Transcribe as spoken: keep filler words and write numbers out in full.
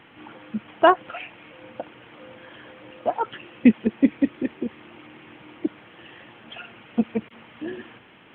Stop. Stop. Stop.